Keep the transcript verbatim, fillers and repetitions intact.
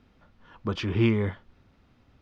but you're here.